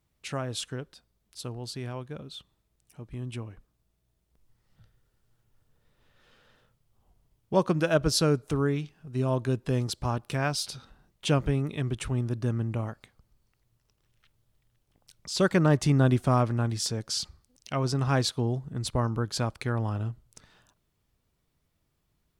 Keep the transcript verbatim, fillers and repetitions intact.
try a script. So we'll see how it goes. Hope you enjoy. Welcome to episode three of the All Good Things podcast, jumping in between the dim and dark. Circa nineteen ninety-five and ninety-six, I was in high school in Spartanburg, South Carolina.